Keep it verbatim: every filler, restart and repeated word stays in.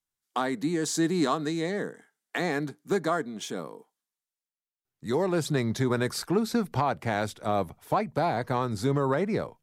Idea City on the Air, and The Garden Show. You're listening to an exclusive podcast of Fight Back on Zoomer Radio,